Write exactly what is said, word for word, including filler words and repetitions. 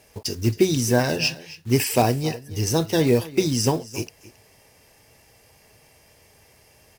Des paysages, des fagnes, des intérieurs paysans et